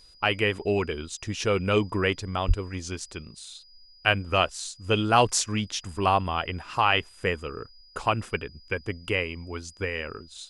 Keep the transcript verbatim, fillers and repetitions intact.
I gave orders to show no great amount of resistance, and thus the louts reached Vlamar in high feather, confident that the game was theirs.